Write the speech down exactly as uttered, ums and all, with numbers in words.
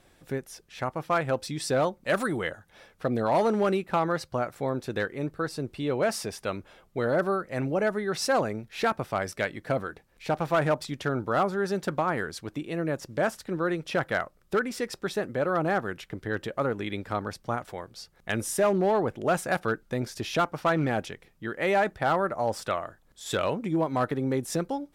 Fits, Shopify helps you sell everywhere. From their all-in-one e-commerce platform to their in-person P O S system, wherever and whatever you're selling, Shopify's got you covered. Shopify helps you turn browsers into buyers with the internet's best converting checkout, thirty-six percent better on average compared to other leading commerce platforms. And sell more with less effort thanks to Shopify Magic, your A I-powered all-star. So, do you want marketing made simple?